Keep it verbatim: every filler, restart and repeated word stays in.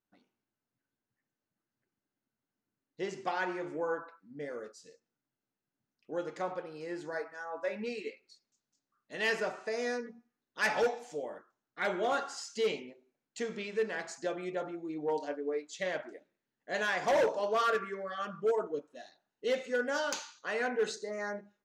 His body of work merits it. Where the company is right now, they need it. And as a fan, I hope for it. I want Sting to be the next W W E World Heavyweight Champion. And I hope a lot of you are on board with that. If you're not, I understand.